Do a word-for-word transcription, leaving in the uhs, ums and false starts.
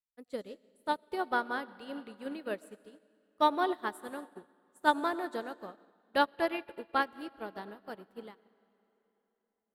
ପାଞ୍ଚରେ Sathyabama deemed university Kamal ହାସନଙ୍କୁ ସମ୍ମାନଜନକ doctorate ଉପାଧି ପ୍ରଦାନ କରିଥିଲା।